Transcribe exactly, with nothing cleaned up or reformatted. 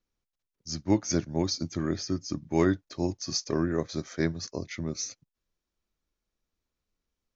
The book that most interested the boy told the story of the famous alchemist.